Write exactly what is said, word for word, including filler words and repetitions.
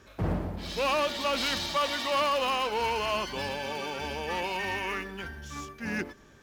Подложив под голову ладонь, спи,